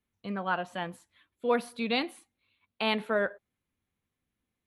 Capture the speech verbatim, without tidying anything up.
in a lot of sense for students and for